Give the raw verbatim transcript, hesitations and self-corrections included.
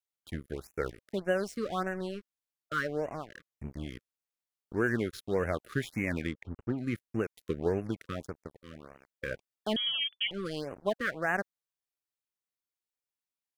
two verse thirty. For those who honor me, I will honor. Indeed. We're going to explore how Christianity completely flipped the worldly concept of honor on its head. And finally, what that radical